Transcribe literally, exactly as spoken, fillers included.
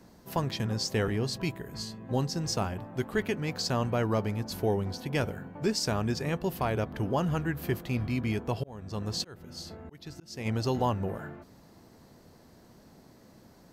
function as stereo speakers. Once inside, the Cricket makes sound by rubbing its forewings together. This sound is amplified up to one hundred fifteen decibels at the horns on the surface, which is the same as a lawnmower.